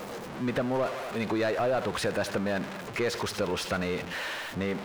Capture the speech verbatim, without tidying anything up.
mitä mulla niin kuin jäi ajatuksia tästä meidän keskustelusta, niin, niin